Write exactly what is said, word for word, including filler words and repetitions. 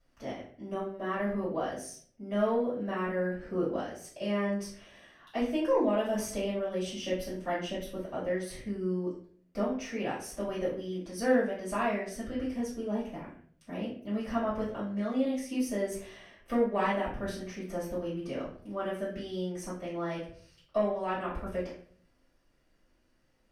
no matter who it was, no matter who it was. And I think a lot of us stay in relationships and friendships with others who don't treat us the way that we deserve and desire simply because we like them, right? And we come up with a million excuses for why that person treats us the way we do. One of them being something like, oh, well, I'm not perfect